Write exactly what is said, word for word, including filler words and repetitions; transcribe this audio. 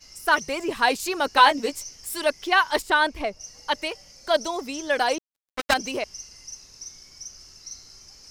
ਸਾਡੇ ਰਿਹਾਇਸ਼ੀ ਮਕਾਨ ਵਿੱਚ ਸੁਰੱਖਿਆ ਅਸ਼ਾਂਤ ਹੈ ਅਤੇ ਕਦੋਂ ਵੀ ਲੜਾਈ ਹੋ ਜਾਂਦੀ ਹੈ।